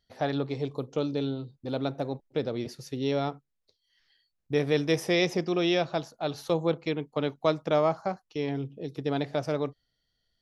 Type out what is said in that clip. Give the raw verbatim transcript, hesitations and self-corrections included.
manejar lo que es el control del- de la planta completa, y eso se lleva desde el D C S, tú lo llevas al, al software que- con el cual trabajas, que es el, el que te maneja la sala de control,